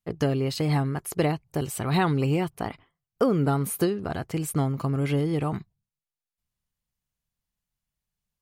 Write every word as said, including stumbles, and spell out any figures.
Det döljer sig hemmets berättelser och hemligheter, undanstuvade tills någon kommer och röjer dem.